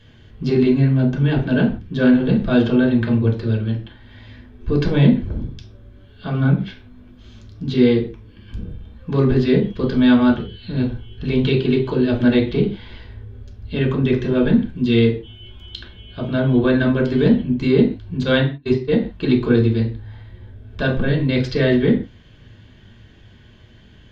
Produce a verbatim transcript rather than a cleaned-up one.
যে লিঙ্কের মাধ্যমে আপনারা জয়েন হলে পাঁচ ডলার ইনকাম করতে পারবেন। প্রথমে আপনার যে বলবে যে প্রথমে আমার লিঙ্কে ক্লিক করলে আপনারা একটি এরকম দেখতে পাবেন যে আপনার মোবাইল নাম্বার দিবেন, দিয়ে জয়েন লিস্টে ক্লিক করে দিবেন। তারপরে নেক্সটে আসবে,